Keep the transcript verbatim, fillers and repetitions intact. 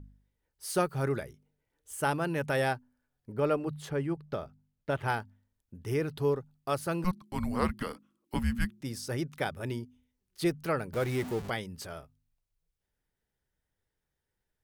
सकहरूलाई सामान्यतया गलमुच्छयुक्त तथा धेरथोर असङ्गत अनुहारका अभिव्यक्तिसहितका भनी चित्रण गरिएको पाइन्छ।